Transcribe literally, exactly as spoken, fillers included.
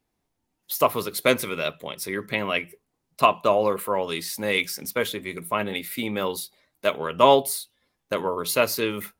stuff was expensive at that point. So you're paying like top dollar for all these snakes, and especially if you could find any females that were adults, that were recessive,